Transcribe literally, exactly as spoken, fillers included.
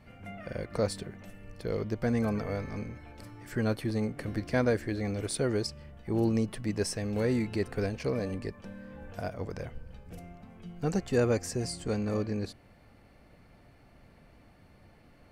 uh, cluster. So depending on, on, on if you're not using Compute Canada, if you're using another service, it will need to be the same way. You get credential and you get uh, over there. Now that you have access to a node in the